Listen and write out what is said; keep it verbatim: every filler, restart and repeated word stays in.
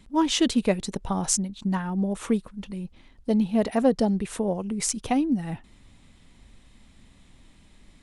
Why should he go to the parsonage now more frequently than he had ever done before Lucy came there?